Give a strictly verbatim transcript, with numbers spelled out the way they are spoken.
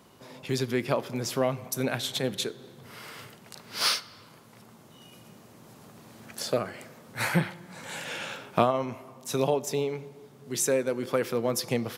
He was a big help in this run to the national championship. Sorry. um, to the whole team, we say that we play for the ones who came before.